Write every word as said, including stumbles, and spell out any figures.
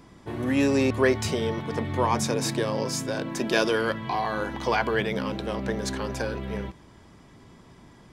Really great team with a broad set of skills that together are collaborating on developing this content. You know,